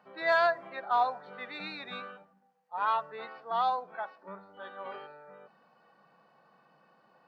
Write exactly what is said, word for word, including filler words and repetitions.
Tie ir augsti vīri, abīs laukas kursteņos.